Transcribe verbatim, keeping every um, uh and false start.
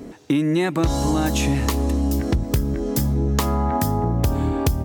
И небо плачет,